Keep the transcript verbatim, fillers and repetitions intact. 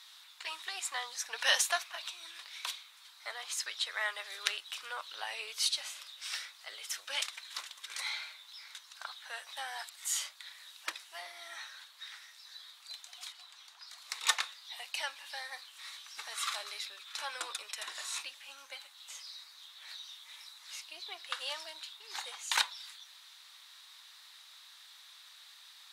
clean fleece. Now I'm just going to put stuff back in, and I switch it around every week, not loads, just a little bit. I'll put that back there. Her camper van has her little tunnel into her sleeping bit. Excuse me, Piggy, I'm going to use this.